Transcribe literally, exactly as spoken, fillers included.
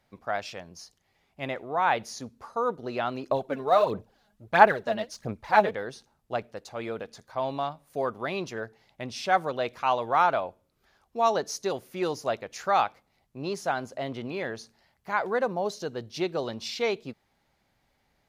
impressions, and it rides superbly on the open road, better than its competitors like the Toyota Tacoma, Ford Ranger, and Chevrolet Colorado. While it still feels like a truck, Nissan's engineers got rid of most of the jiggle and shake you